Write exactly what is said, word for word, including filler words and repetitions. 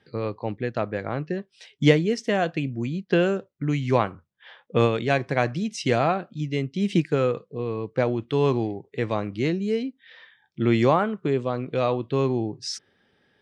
uh, complet aberante, ea este atribuită lui Ioan. Uh, iar tradiția identifică uh, pe autorul Evangheliei lui Ioan cu evang- autorul